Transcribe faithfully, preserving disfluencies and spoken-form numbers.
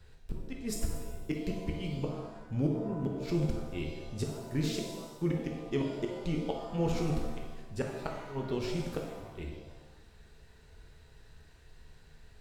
প্রতিটি স্থানে একটি পিক বা মূল মৌসুম থাকে যা গ্রীষ্মকালে এবং একটি অমৌসুম থাকে যা সাধারণত শীতকালে ঘটে।